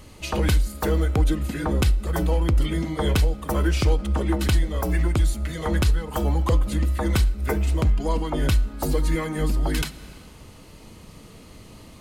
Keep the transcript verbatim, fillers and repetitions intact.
Что есть стены у дельфина, коридоры длинные, окна, решетка, лепнина, и люди спинами кверху, ну как дельфины, в вечном плавании, злодеяния злые.